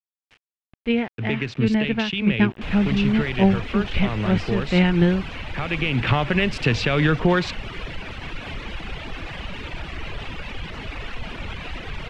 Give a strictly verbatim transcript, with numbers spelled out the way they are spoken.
Det the biggest mistake she made when she created her first online course, How to Gain Confidence to Sell Your Course.